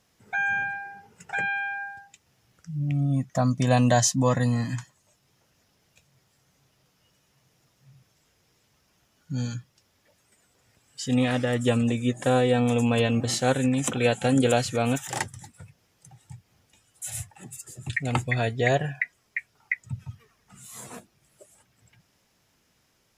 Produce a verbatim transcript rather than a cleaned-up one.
Ini tampilan dashboardnya. Hmm. Sini ada jam digital yang lumayan besar, ini kelihatan jelas banget. Lampu hajar.